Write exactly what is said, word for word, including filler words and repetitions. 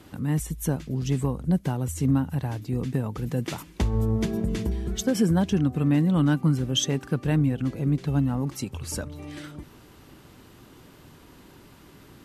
meseca uživo na talasima Radio Beograda dva. Šta se značajno promenilo nakon završetka premijernog emitovanja ovog ciklusa?